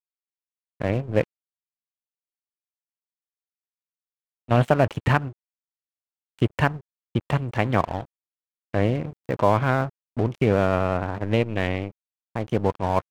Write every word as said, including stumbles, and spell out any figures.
Đấy, vậy nó sẽ là thịt thăn, thịt thăn, thịt thăn thái nhỏ. Đấy, sẽ có ha bốn thìa hạt nêm này, hai thìa bột ngọt,